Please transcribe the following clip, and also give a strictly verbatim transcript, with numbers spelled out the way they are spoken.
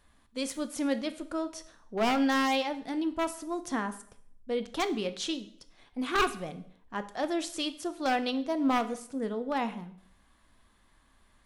This would seem a difficult, well nigh an impossible task, but it can be achieved, and has been, at other seats of learning than modest little Wareham.